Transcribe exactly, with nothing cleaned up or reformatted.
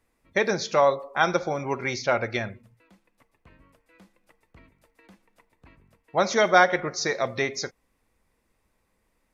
Hit install and the phone would restart again. Once you are back, it would say update successful.